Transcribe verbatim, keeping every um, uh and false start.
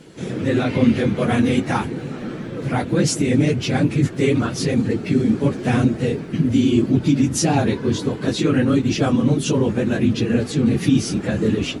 Nella contemporaneità. Tra questi emerge anche il tema sempre più importante di utilizzare questa occasione, noi diciamo non solo per la rigenerazione fisica delle città,